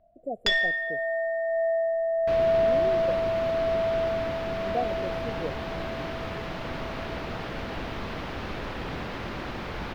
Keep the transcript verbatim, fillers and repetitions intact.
Uitați, urcat sus. Da, pe sigur.